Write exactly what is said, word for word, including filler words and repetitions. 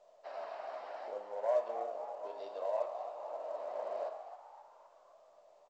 والمراد بالإدراك